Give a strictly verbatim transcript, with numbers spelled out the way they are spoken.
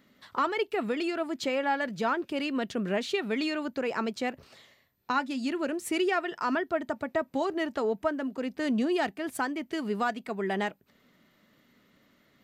அமெரிக்க வெளியுறவு செயலாளர் ஜான் கெரி மற்றும் ரஷ்ய வெளியுறவுத்துறை அமைச்சர் ஆகிய இருவரும் சிரியாவில் அமல்படுத்தப்பட்ட போர் நிறுத்த ஒப்பந்தம் குறித்து நியூயார்க்கில் சந்தித்து விவாதிக்க உள்ளனர்.